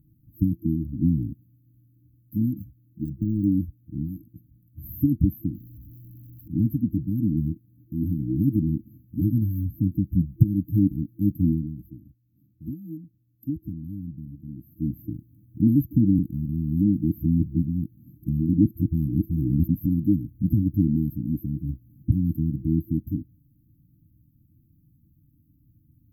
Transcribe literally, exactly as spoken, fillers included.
something new. Not the body, not selfishness. Once you get your body in it, and how you live in it, you're going to have something to dedicate and operate into. Then, get your mind going to be a station. You just put in and you know this and you're figuring it, and you're just putting it in and you're just going to do it. You can't put it in and you're going to do it. You can't put it in and you're going to do it.